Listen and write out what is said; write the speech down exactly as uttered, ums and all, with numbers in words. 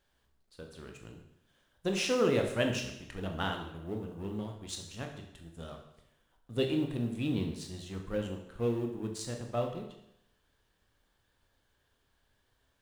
said Sir Richmond. Then surely a friendship between a man and a woman will not be subjected to the the inconveniences your present code would set about it?